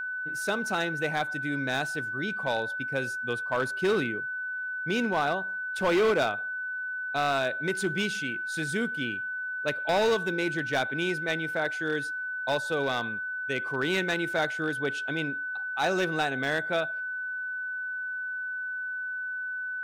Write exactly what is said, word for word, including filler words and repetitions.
sometimes they have to do massive recalls because those cars kill you. Meanwhile, Toyota, uh, Mitsubishi, Suzuki, like all of the major Japanese manufacturers, also um, the Korean manufacturers, which, I mean, I live in Latin America.